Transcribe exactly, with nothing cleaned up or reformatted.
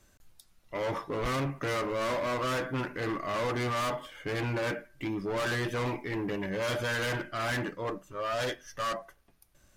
Aufgrund der Bauarbeiten im Audimax findet die Vorlesung in den Hörsälen eins und zwei statt.